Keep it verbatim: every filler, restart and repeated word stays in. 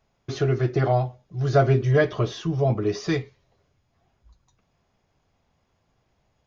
Monsieur le vétéran, vous avez dû être souvent blessé.